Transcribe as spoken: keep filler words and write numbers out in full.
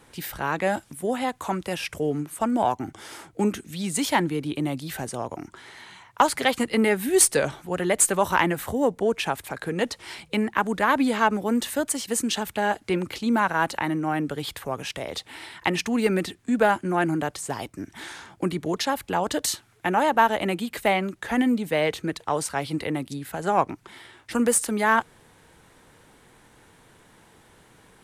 Die Frage, woher kommt der Strom von morgen und wie sichern wir die Energieversorgung? Ausgerechnet in der Wüste wurde letzte Woche eine frohe Botschaft verkündet. In Abu Dhabi haben rund vierzig Wissenschaftler dem Klimarat einen neuen Bericht vorgestellt. Eine Studie mit über neunhundert Seiten. Und die Botschaft lautet: Erneuerbare Energiequellen können die Welt mit ausreichend Energie versorgen. Schon bis zum Jahr